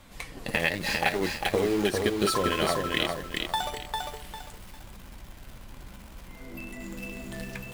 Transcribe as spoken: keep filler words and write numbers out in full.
And I would totally skip this one in a heartbeat.